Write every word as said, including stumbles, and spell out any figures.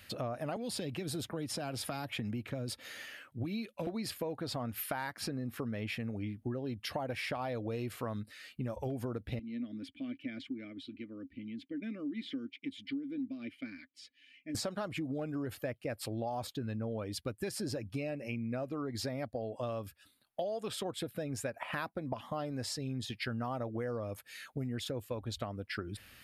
Uh, and I will say it gives us great satisfaction because we always focus on facts and information. We really try to shy away from, you know, overt opinion. On this podcast, we obviously give our opinions, but in our research, it's driven by facts. And sometimes you wonder if that gets lost in the noise. But this is, again, another example of all the sorts of things that happen behind the scenes that you're not aware of when you're so focused on the truth.